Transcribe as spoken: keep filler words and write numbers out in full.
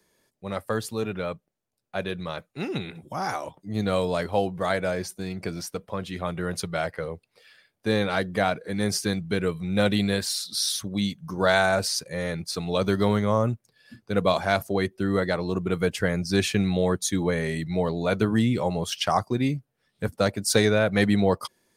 when I first lit it up, I did my, mm, wow, you know, like whole bright eyes thing because it's the punchy Honduran tobacco. Then I got an instant bit of nuttiness, sweet grass, and some leather going on. Then about halfway through, I got a little bit of a transition more to a more leathery, almost chocolatey, if I could say that. Maybe more